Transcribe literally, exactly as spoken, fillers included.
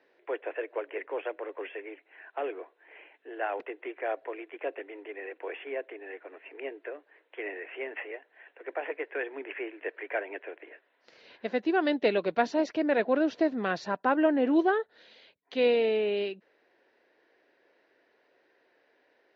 puesto a hacer cualquier cosa por conseguir algo. La auténtica política también tiene de poesía, tiene de conocimiento, tiene de ciencia. Lo que pasa es que esto es muy difícil de explicar en estos días. Efectivamente, lo que pasa es que me recuerda usted más a Pablo Neruda que...